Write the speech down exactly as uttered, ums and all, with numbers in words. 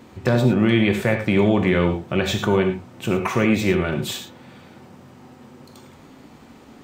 It doesn't really affect the audio unless you go in sort of crazy amounts.